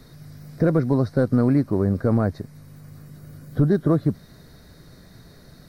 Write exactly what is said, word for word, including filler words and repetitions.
Треба ж було стати на уліку в воєнкоматі. Туди трохи